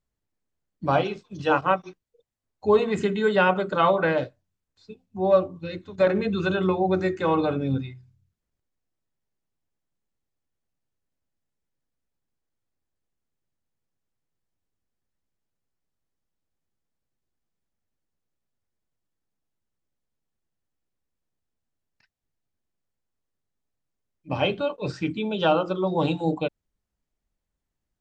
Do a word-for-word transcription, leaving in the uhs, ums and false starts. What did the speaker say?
भाई जहाँ भी कोई भी सिटी हो जहाँ पे क्राउड है, वो एक तो गर्मी, दूसरे लोगों को देख के और गर्मी हो रही है। भाई तो सिटी में ज्यादातर लोग वहीं मूव कर।